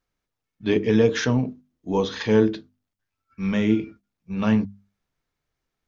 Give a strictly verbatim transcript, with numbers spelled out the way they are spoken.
The election was held May ninth.